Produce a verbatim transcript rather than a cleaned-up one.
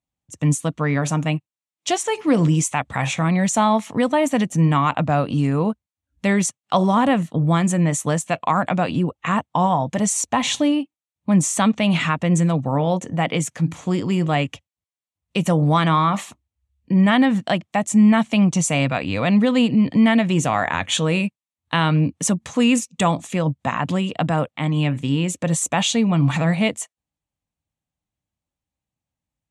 it's been slippery or something, just like release that pressure on yourself. Realize that it's not about you. There's a lot of ones in this list that aren't about you at all, but especially when something happens in the world that is completely like, it's a one-off, none of, like, that's nothing to say about you. And really, n- none of these are actually. Um, so please don't feel badly about any of these, but especially when weather hits,